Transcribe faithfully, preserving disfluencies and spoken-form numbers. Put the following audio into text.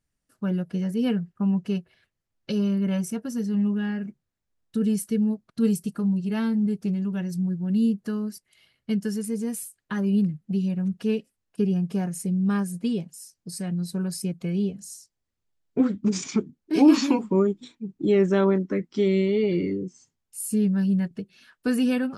Fue lo que ellas dijeron, como que eh, Grecia pues es un lugar turístico, turístico muy grande, tiene lugares muy bonitos. Entonces ellas, adivinan, dijeron que querían quedarse más días, o sea, no solo siete días. Uy, ¿y esa vuelta qué es? Sí, imagínate. Pues dijeron,